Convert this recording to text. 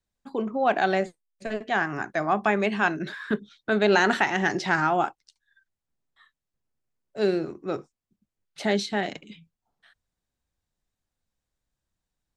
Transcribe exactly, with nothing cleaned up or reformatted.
คุณทวดอะไรสักอย่างอะแต่ว่าไปไม่ทันมันเป็นร้านขายอาหารเช้าอะเออแบบใช่ใช่